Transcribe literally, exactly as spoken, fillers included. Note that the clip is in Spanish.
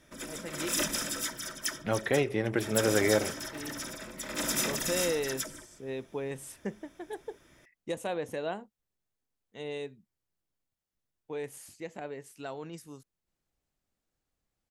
Ok, tienen prisioneros de guerra. Sí. Entonces, eh, pues, ya sabes, ¿se da? Eh, pues, ya sabes, la ONU y sus